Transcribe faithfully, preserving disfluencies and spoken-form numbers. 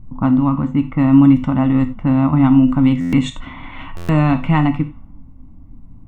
dolgozik monitor előtt, olyan munkavégzést kell neki